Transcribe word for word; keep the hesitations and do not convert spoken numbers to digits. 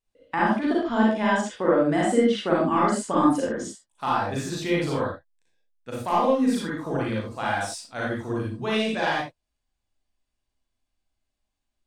after the podcast for a message from our sponsors. Hi, this is James Orr. The following is a recording of a class I recorded way back